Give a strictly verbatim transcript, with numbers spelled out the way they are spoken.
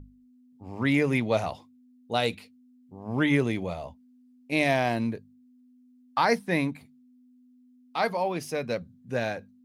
really well, like really well. And I think I've always said that, that